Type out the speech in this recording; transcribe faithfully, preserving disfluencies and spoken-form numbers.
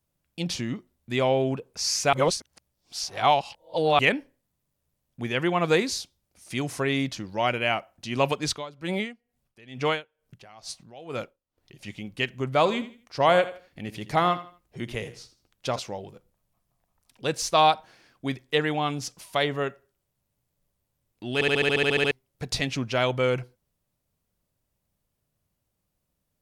into the old cell again. With every one of these, feel free to write it out. Do you love what this guy's bringing you? Then enjoy it. Just roll with it. If you can get good value, try it. And if you can't, who cares? Just roll with it. Let's start with everyone's favorite potential jailbird.